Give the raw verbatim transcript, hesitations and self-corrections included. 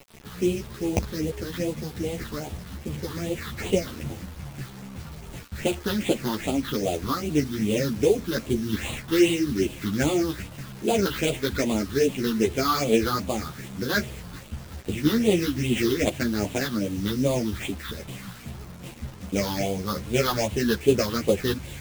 These tools for the provision of network information technique. Cette concentre sur la vente de billets, d'autres la publicité, les finances, la recherche de commandites, le décor et j'en passe. Bref, je viens de les négliger afin d'en faire un énorme succès. Là, on va bien ramasser le plus d'argent possible